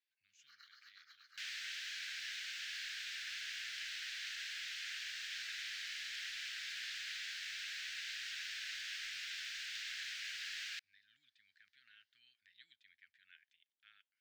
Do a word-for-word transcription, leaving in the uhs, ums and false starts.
non solo perché la nell'ultimo campionato, negli ultimi campionati ha